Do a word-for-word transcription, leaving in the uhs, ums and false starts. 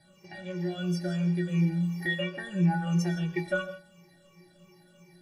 Everyone's going giving great effort and everyone's having a good time.